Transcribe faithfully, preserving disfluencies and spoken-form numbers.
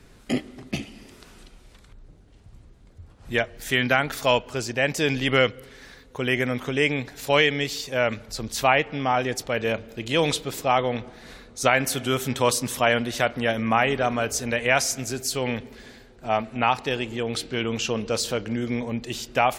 Ja, vielen Dank, Frau Präsidentin, liebe Kolleginnen und Kollegen. Ich freue mich, äh, zum zweiten Mal jetzt bei der Regierungsbefragung sein zu dürfen. Thorsten Frey und ich hatten ja im Mai damals in der ersten Sitzung äh, nach der Regierungsbildung schon das Vergnügen. Und ich darf